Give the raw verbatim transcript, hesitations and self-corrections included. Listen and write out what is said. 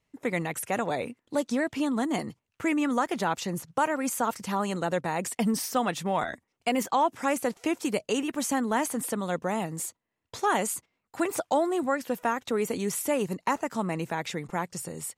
for your next getaway, like European linen, premium luggage options, buttery soft Italian leather bags, and so much more. And is all priced at fifty to eighty percent less than similar brands. Plus, Quince only works with factories that use safe and ethical manufacturing practices.